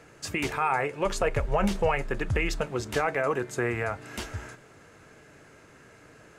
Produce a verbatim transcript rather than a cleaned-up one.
feet high. It looks like at one point the basement was dug out. It's a uh,